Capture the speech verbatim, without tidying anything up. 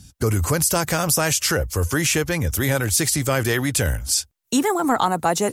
Go to quince.com slash trip for free shipping and three sixty-five day returns. Even when we're on a budget,